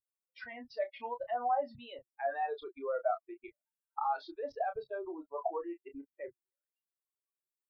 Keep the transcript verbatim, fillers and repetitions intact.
transsexuals, and lesbians, and that is what you are about to hear. Uh, so this episode was recorded in February.